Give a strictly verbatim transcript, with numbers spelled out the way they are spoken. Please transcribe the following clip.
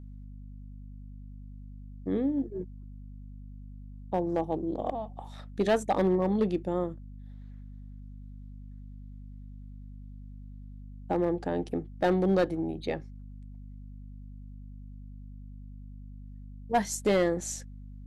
Hmm. Allah Allah. Biraz da anlamlı gibi ha. Tamam kankim. Ben bunu da dinleyeceğim. Let's dance.